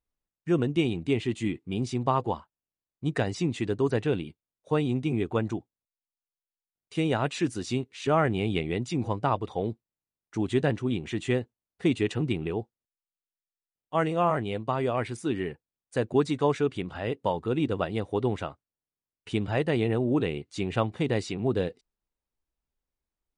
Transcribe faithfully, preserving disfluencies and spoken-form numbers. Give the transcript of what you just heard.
热门电影、电视剧、明星八卦，你感兴趣的都在这里，欢迎订阅关注。天涯赤子心，十二年演员境况大不同，主角淡出影视圈，配角成顶流。二零二二年八月二十四日，在国际高奢品牌宝格丽的晚宴活动上，品牌代言人吴磊颈上佩戴醒目的